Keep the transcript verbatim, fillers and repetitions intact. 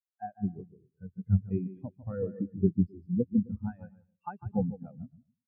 at Woodward has become a top priority for businesses looking to hire high-performing talent